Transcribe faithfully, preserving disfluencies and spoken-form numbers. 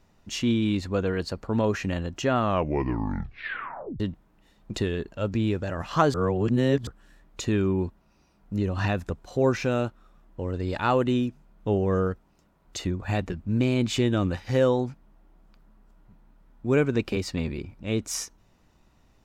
cheese, whether it's a promotion at a job, whether it's to, to uh, be a better husband, to, you know, have the Porsche or the Audi, or to have the mansion on the hill, whatever the case may be. It's